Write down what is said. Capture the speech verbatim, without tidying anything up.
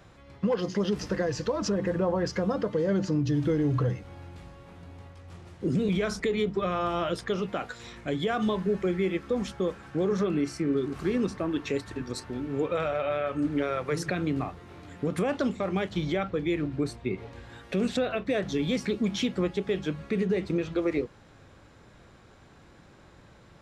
может сложиться такая ситуация, когда войска НАТО появятся на территории Украины? Ну, я скорее э, скажу так. Я могу поверить в том, что вооруженные силы Украины станут частью э, э, войсками НАТО. Вот в этом формате я поверю быстрее. Потому что, опять же, если учитывать, опять же, перед этим я же говорил,